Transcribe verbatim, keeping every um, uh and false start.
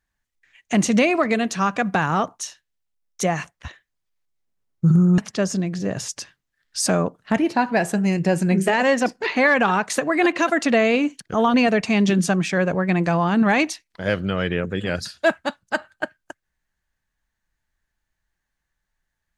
And today we're going to talk about death. Mm-hmm. Death doesn't exist. So how do you talk about something that doesn't exist? That is a paradox that we're going to cover today, along the other tangents I'm sure that we're going to go on, right? I have no idea, but yes.